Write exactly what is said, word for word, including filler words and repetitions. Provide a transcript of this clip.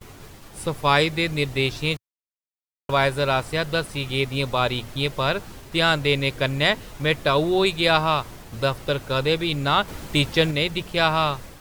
सफाई दे निर्देशें च सुपरवाइज़र आसेआ दस्सी गेदियें बरीकियें पर ध्यान देने कन्नै में टऊ होई गेआ हा। दफतर कदें बी इन्ना टिचन नेईं दिक्खेआ हा!